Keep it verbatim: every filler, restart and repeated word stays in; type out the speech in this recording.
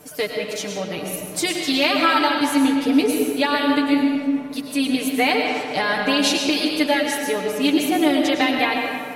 etmek için buradayız. Türkiye hala bizim ülkemiz. Yarın bir gün gittiğimizde değişik bir iktidar istiyoruz. yirmi sene önce ben geldim.